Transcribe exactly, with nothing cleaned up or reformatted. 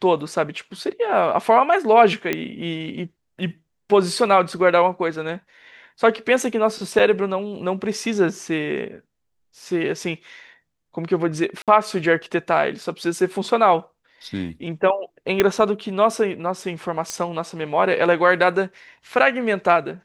todo, sabe? Tipo, seria a forma mais lógica e, e, e posicional de se guardar uma coisa, né? Só que pensa que nosso cérebro não, não precisa ser, ser, assim, como que eu vou dizer, fácil de arquitetar, ele só precisa ser funcional. Sim. Então, é engraçado que nossa, nossa informação, nossa memória, ela é guardada fragmentada.